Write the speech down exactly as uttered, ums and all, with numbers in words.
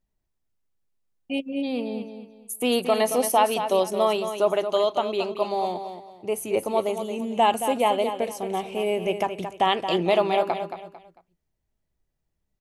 Sí, sí, con esos hábitos, ¿no? Y sobre todo también como decide como deslindarse ya del personaje de capitán, el mero, mero capitán.